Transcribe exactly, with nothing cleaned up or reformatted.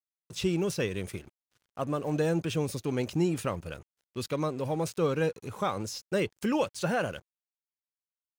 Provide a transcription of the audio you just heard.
Pacino säger i en film. Att man, om det är en person som står med en kniv framför den, då, ska man, då har man större chans. Nej, förlåt, så här är det.